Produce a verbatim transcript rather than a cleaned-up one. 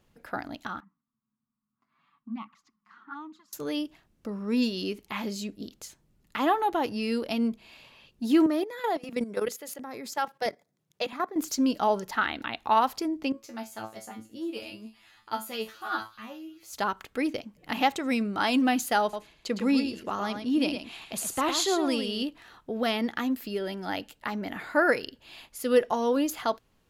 you're currently on. Next, consciously breathe as you eat. I don't know about you, and you may not have even noticed this about yourself, but it happens to me all the time. I often think to myself as I'm eating, I'll say, huh, I stopped breathing. I have to remind myself to, to breathe, breathe while I'm, I'm eating, eating, especially when I'm feeling like I'm in a hurry. So it always helps